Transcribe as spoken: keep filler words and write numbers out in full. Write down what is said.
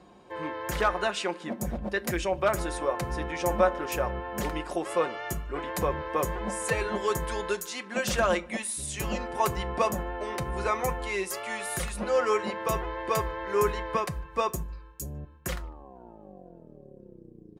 Kardashian Kim, peut-être que j'emballe ce soir, c'est du Jean-Bat le char, au microphone, lollipop pop. C'est le retour de Jib le char et Gus sur une prod hip-hop. On vous a manqué, excuse, sus nos lollipop pop, lollipop pop.